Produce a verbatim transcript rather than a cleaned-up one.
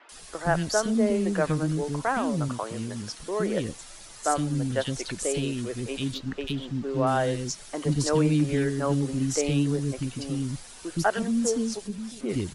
Perhaps someday the government will crown a columnist glorious, some majestic sage with ancient patient blue eyes, and a snowy beard nobly stained with nicotine, whose utterances will be heeded